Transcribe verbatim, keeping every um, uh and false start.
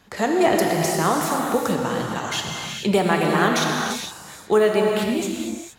Können wir also dem Sound von Buckelwalen lauschen, in der Magellanstraße oder dem Knistern